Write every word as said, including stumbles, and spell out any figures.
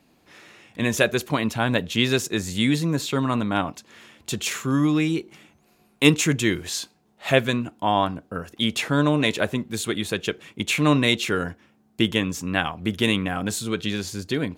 And it's at this point in time that Jesus is using the Sermon on the Mount to truly introduce heaven on earth, eternal nature. I think this is what you said, Chip. Eternal nature begins now, beginning now. And this is what Jesus is doing.